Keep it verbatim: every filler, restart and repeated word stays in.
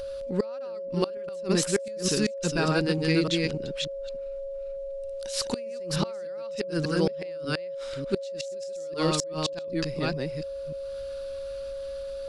Rada muttered some excuses about an engagement, squeezing hard the timid little hand which his sister-in-law reached out to him.